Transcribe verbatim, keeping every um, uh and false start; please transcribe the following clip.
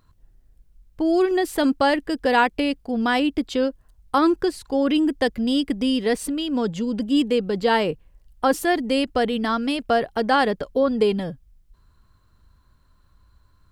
पूर्ण संपर्क कराटे कुमाइट च अंक स्कोरिंग तकनीक दी रस्मी मौजूदगी दे बजाए असर दे परिणामें पर अधारत होंदे न।